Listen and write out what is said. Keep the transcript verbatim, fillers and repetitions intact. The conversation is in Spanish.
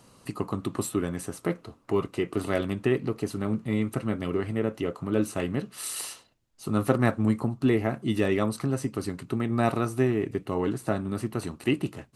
con tu postura en ese aspecto, porque pues realmente lo que es una un- eh, enfermedad neurodegenerativa como el Alzheimer es una enfermedad muy compleja y ya digamos que en la situación que tú me narras de, de tu abuelo estaba en una situación crítica.